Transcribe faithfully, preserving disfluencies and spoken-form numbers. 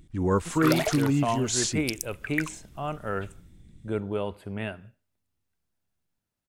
You are free to Their leave your seat. Repeat of peace on earth, goodwill to men.